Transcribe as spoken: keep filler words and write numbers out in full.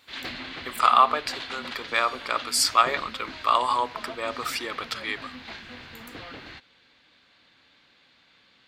Im verarbeitenden Gewerbe gab es zwei und im Bauhauptgewerbe vier Betriebe.